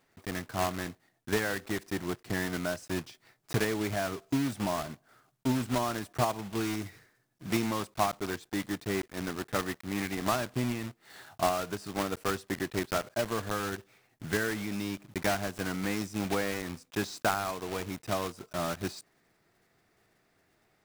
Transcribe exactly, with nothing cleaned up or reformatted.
in common. They are gifted with carrying the message. Today we have Usman. Usman is probably the most popular speaker tape in the recovery community, in my opinion. Uh, this is one of the first speaker tapes I've ever heard. Very unique. The guy has an amazing way and just style, the way he tells uh, his